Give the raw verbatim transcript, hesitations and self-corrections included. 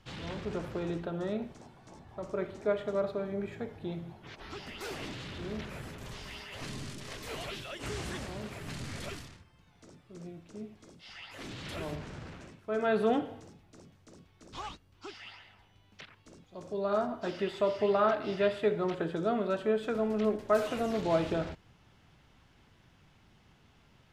Pronto, já foi ali também. Tá por aqui que eu acho que agora só vai vir bicho aqui. Vou vir aqui. Pronto. Foi mais um. Só pular, aqui só pular e já chegamos. Já chegamos? Acho que já chegamos, no, quase chegando no boss já.